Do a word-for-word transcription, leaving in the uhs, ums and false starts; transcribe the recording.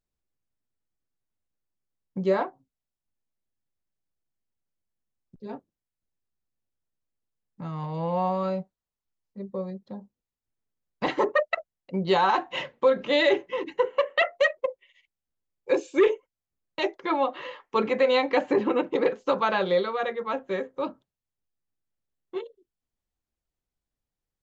¿Ya? ¿Ya? Ay, sí, pues, ¿viste? ¿Ya? ¿Por qué? Sí, es como, ¿por qué tenían que hacer un universo paralelo para que pase esto?